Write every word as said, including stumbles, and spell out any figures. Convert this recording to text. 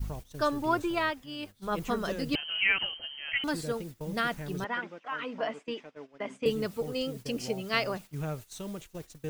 ꯀꯝꯕꯣꯗꯤꯌꯥꯒꯤ ꯃꯐꯝ ꯑꯗꯨꯒꯤ ꯑꯃꯁꯨꯡ ꯅꯥꯠꯀꯤ ꯃꯔꯥꯡ ꯀꯥꯏꯕ ꯑꯁꯤ ꯇꯁꯦꯡꯅ ꯄꯨꯛꯅꯤꯡ ꯆꯤꯡꯁꯤꯟꯅꯤꯡꯉꯥꯏ ꯑꯣꯏ꯫